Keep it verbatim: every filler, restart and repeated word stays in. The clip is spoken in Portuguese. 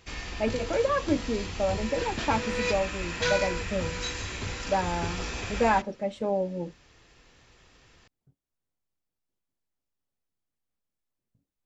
Vai ter que acordar, porque tipo, ela não tem as patas igual do, da gaita, da, do gato, do cachorro.